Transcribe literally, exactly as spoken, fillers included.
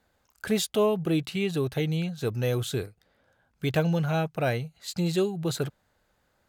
ख्रीष्ट ब्रैथि जौथाइनि जोबनायावसो बिथांमोनहा प्राय स्निजौ बोसोर